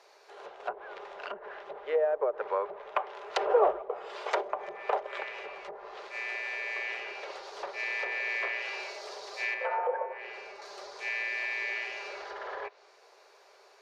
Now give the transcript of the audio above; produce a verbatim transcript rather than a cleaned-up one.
Yeah, I bought the boat.